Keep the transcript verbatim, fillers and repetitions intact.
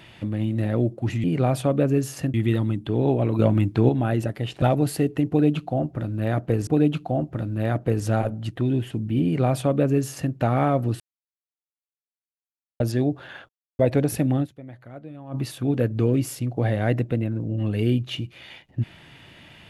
também, né, o custo de lá sobe, às vezes a vida aumentou, o aluguel aumentou, mas a questão lá você tem poder de compra, né, apesar poder de compra, né, apesar de tudo subir, lá sobe às vezes centavos, fazer o vai toda semana no supermercado é um absurdo, é dois, cinco reais, dependendo um leite.